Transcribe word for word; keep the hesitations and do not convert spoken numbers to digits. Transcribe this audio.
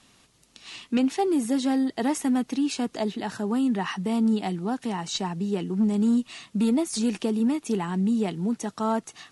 من فن الزجل رسمت ريشة الأخوين رحباني الواقع الشعبي اللبناني بنسج الكلمات العامية المنتقاة